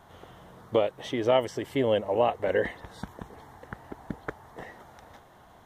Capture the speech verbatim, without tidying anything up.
but she is obviously feeling a lot better.